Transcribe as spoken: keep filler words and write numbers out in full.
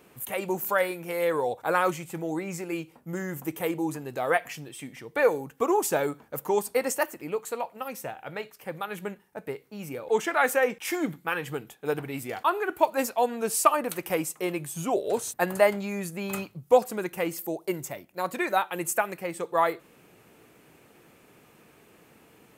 cable fraying here, or allows you to more easily move the cables in the direction that suits your build, but also, of course, it aesthetically looks a lot nicer and makes cable management a bit easier. Or should I say, tube management a little bit easier. I'm going to pop this on the side of the case in exhaust, and then use the bottom of the case for intake. Now to do that, I need to stand the case upright,